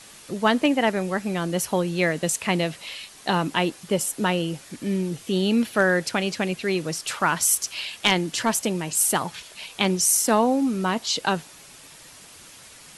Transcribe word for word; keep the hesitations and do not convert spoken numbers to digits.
one thing that I've been working on this whole year, this kind of, um, I, this, my mm, theme for twenty twenty-three was trust and trusting myself. And so much of